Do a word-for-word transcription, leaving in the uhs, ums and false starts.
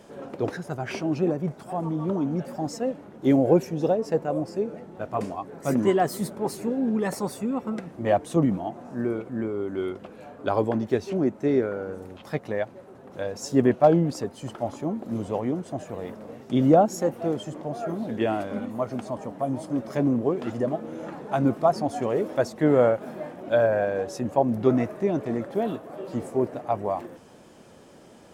Donc ça, ça va changer la vie de trois millions et demi de Français. Et on refuserait cette avancée ? Ben, pas moi. Pas C'était nous. La suspension ou la censure ? Mais absolument. Le, le, le, la revendication était euh, très claire. Euh, s'il n'y avait pas eu cette suspension, nous aurions censuré. Il y a cette euh, suspension, eh bien, euh, moi je ne censure pas, nous serons très nombreux évidemment à ne pas censurer parce que euh, euh, c'est une forme d'honnêteté intellectuelle qu'il faut avoir.